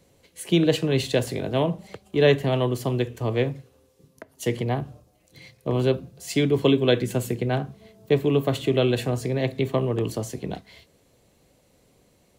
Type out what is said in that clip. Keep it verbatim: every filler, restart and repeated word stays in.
Skin রিলেশনের history আছে কিনা, যেমন ইরাইথেমানোডুসাম দেখতে হবে আছে কিনা, তারপর হচ্ছে সিউডোফলিকুলাইটিস আছে কিনা, পেপুলোপাস্টিউলার রিলেশন আছে কিনা, অ্যাক্টিফর্ম নোডিউলস আছে কিনা।